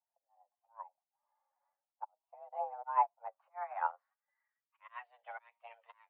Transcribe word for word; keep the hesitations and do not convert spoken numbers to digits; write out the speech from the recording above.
Choosing the right materials has a direct impact